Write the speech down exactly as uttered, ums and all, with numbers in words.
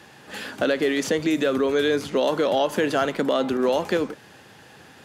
हालांकि रिसेंटली जब Roman Reigns raw के ऑफ एयर जाने के बाद रॉ के